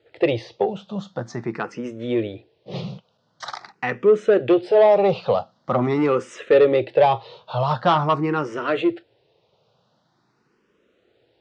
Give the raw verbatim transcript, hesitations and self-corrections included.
který spoustu specifikací sdílí. Apple se docela rychle proměnil z firmy, která hláká hlavně na zážitky